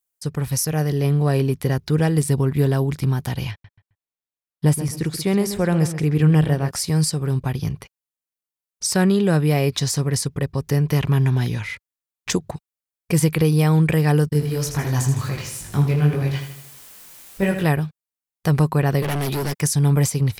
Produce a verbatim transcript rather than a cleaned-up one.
Su profesora de lengua y literatura les devolvió la última tarea. Las instrucciones fueron escribir una redacción sobre un pariente. Sonny lo había hecho sobre su prepotente hermano mayor, Chuku, que se creía un regalo de Dios para las mujeres, aunque no lo era. Pero claro, tampoco era de gran ayuda que su nombre significaba